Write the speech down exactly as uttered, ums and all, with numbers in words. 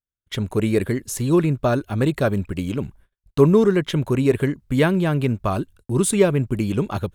லட்சம் கொரியர்கள் சியோலின்பால் அமெரிக்காவின் பிடியிலும், தொண்ணூறு லட்சம் கொரியர்கள் பியாங்யாங்கின் பால் உருசுயாவின் பிடியிலும் அகப்பட்டனர்.